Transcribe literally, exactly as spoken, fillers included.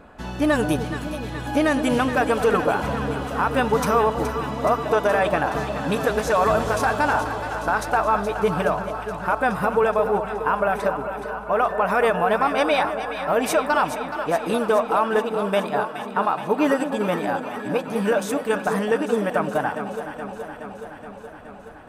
दिनंदिन दिनंदिन nongka gam celuka apem bucaw aku okto darai kana nito kese olo em kasak kana sasta am mid din hilo apem hambule babu amla thabu olo parhare mone bam emea alisok kanam ya indo am lagi in menia ama bugi lagi in menia mid din hilo sukrem tahan lagi in metam kana